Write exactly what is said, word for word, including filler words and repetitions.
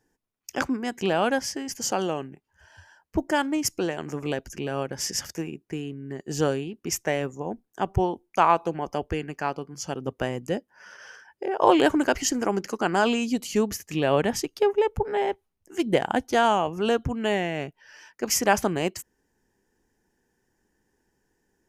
Έχουμε μια τηλεόραση στο σαλόνι, που κανείς πλέον δεν βλέπει τηλεόραση σε αυτή τη ζωή, πιστεύω, από τα άτομα τα οποία είναι κάτω των σαράντα πέντε. Ε, όλοι έχουν κάποιο συνδρομητικό κανάλι YouTube στη τηλεόραση και βλέπουν βιντεάκια, βλέπουν κάποια σειρά στο Netflix.